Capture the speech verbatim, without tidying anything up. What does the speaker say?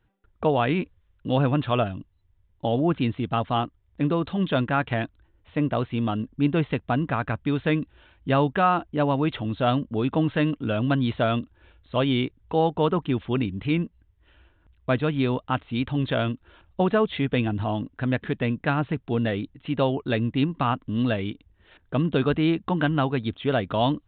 各位，我係溫楚良。俄烏戰事爆發，令到通脹加劇，星斗市民面對食品價格飆升，油價又話會重上每公升兩蚊以上，所以個個都叫苦連天。為咗要壓止通脹，澳洲儲備銀行琴日決定加息半厘至到零點八五厘。咁對嗰啲供緊樓嘅業主嚟講，